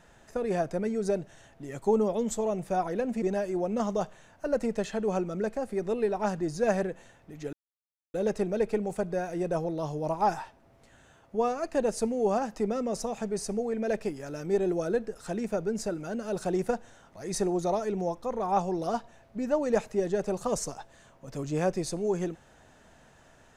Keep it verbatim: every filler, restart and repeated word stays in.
أكثرها تميزا ليكونوا عنصرا فاعلا في بناء والنهضة التي تشهدها المملكة في ظل العهد الزاهر لجلالة الملك المفدى أيده الله ورعاه. وأكدت سموها اهتمام صاحب السمو الملكي الأمير الوالد خليفة بن سلمان الخليفة رئيس الوزراء الموقر رعاه الله بذوي الاحتياجات الخاصة، وتوجيهات سموه